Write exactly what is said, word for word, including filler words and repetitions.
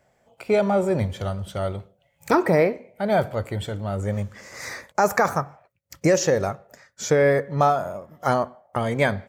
כי המאזינים שלנו שאלו. אוקיי. אני אוהב פרקים של מאזינים. אז ככה, יש שאלה, שמה, העניין